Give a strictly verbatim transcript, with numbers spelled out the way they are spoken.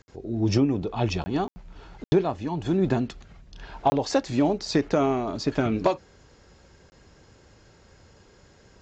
ou junoud algériens de la viande venue d'Inde. Alors cette viande, c'est un, c'est un